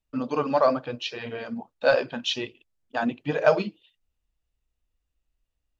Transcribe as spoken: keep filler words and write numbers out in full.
إن دور المرأة ما كانش مهت ما كانش يعني كبير أوي.